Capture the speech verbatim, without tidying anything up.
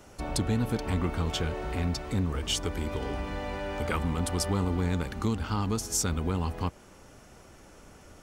To benefit agriculture and enrich the people. The government was well aware that good harvests and a well-off population